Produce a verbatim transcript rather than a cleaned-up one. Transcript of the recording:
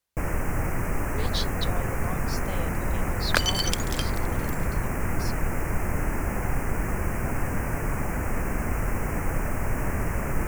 Rich enjoyed a long stay at famous strawberries on the Clearance.